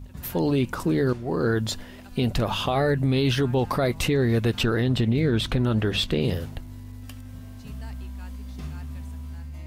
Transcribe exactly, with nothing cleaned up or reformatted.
fully clear words into hard measurable criteria that your engineers can understand.